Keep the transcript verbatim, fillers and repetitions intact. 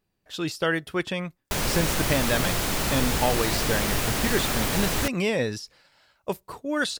actually started twitching since the pandemic and always staring at a computer screen. And the thing is, of course,